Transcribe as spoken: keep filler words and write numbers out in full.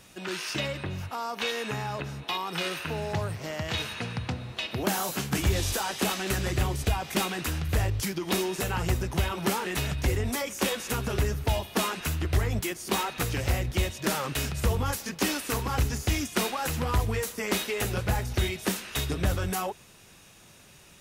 In the shape of an L on her forehead. Well, the years start coming and they don't stop coming. Fed to the rules and I hit the ground running. Didn't make sense not to live for fun. Your brain gets smart but your head gets dumb. So much to do, so much to see. So what's wrong with taking the back streets? You'll never know.